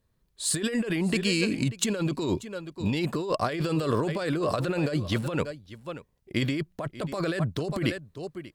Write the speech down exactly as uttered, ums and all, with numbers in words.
Cylinder ఇంటికి ఇచ్చినందుకు నీకు ఐదొందల రూపాయలు అదనంగా ఇవ్వను. ఇది పట్టపగలే దోపిడీ.